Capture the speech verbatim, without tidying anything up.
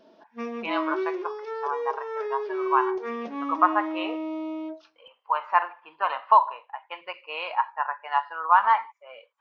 tienen proyectos que se llaman de regeneración urbana. Lo que pasa es que eh, puede ser distinto el enfoque. Hay gente que hace regeneración urbana y se